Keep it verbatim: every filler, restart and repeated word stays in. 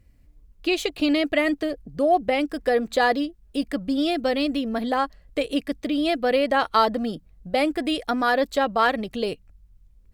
किश खिनें परैंत्त, दो बैंक कर्मचारी, इक बीहें ब'रें दी महिला ते इक त्रीहें ब'रे दा आदमी बैंक दी अमारत चा बाह्‌र निकले।